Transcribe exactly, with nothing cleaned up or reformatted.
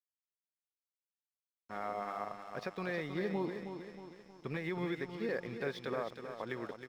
हाँ, अच्छा तूने ये मूवी तुमने ये मूवी देखी है इंटरस्टेलर हॉलीवुड?